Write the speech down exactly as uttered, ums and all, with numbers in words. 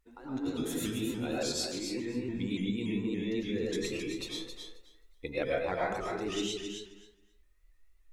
Viel als irgendwie in die Welt geht. In der Bergpredigt